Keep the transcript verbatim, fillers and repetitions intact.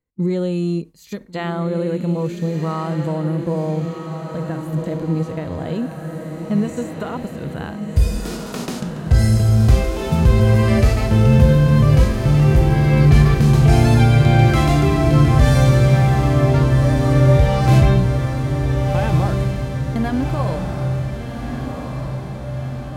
really stripped down, really like emotionally raw and vulnerable. Like that's the type of music I like. And this is the opposite of that. Hi, I'm Mark. And I'm Nicole.